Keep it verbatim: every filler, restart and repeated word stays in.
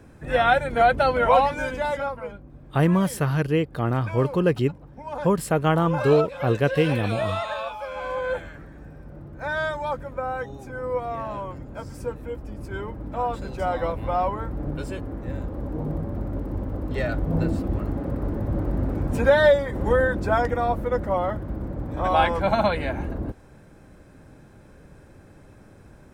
Yeah, I didn't know. I thought we were all doing it. Aima sahar re kana hor ko lagid hor sagaram do algate nyamoa. And welcome back to um, episode fifty-two of the Jagoff Hour. Is it? Yeah. Yeah, that's the one. Today we're jagging off in a car. Um, My car, yeah.